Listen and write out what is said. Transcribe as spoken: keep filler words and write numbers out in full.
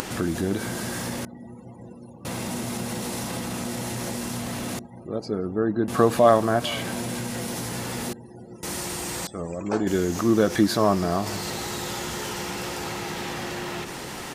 pretty good. That's a very good profile match. So I'm ready to glue that piece on now.